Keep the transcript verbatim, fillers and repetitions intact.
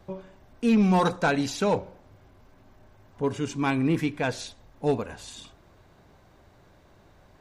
inmortalizó por sus magníficas obras.